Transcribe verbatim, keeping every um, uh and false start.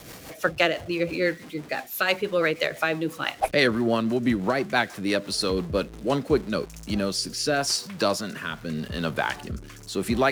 Forget it. You're, you're, you've got five people right there, five new clients. Hey, everyone. We'll be right back to the episode, but one quick note. You know, success doesn't happen in a vacuum. So if you'd like